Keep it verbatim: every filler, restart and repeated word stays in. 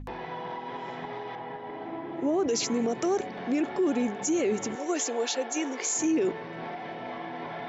Лодочный мотор Меркурий девять, восемь лошадиных сил.